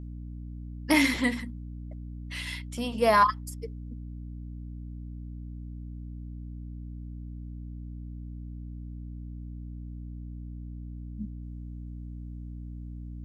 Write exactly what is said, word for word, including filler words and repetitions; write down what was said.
ठीक है आज।